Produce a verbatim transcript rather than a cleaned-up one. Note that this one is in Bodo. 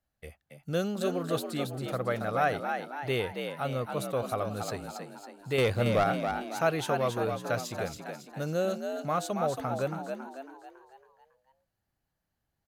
नों जबरदस्ति बुंथारबाय नालाय, दे आङो खस्थ' खालामनोसै। दे होनबा सारिस'बाबो जासिगोन। नोङो मा समाव थांगोन?